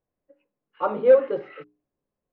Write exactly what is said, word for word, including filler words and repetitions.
I'm here to